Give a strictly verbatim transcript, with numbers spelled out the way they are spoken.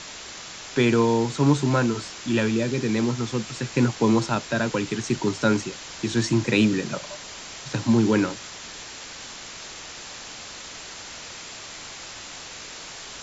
pero somos humanos y la habilidad que tenemos nosotros es que nos podemos adaptar a cualquier circunstancia. Y eso es increíble, la verdad. O sea, es muy bueno.